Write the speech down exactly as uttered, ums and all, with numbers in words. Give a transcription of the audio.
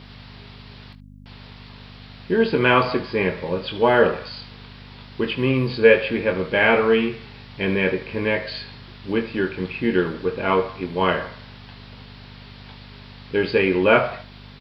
Here's a mouse example. It's wireless, which means that you have a battery and that it connects with your computer without a wire. There's a left